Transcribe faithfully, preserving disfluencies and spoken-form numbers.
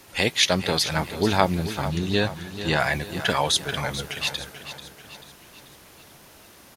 Peck stammte aus einer wohlhabenden Familie, die ihr eine gute Ausbildung ermöglichte.